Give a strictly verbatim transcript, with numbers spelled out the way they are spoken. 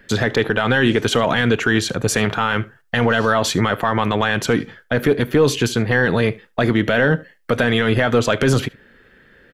a hectare down there, you get the soil and the trees at the same time, and whatever else you might farm on the land. So I feel it feels just inherently like it'd be better. But then, you know, you have those like business people